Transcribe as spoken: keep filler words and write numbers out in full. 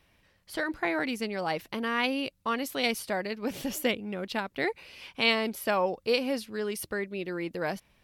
certain priorities in your life. And I honestly, I started with the saying no chapter. And so it has really spurred me to read the rest.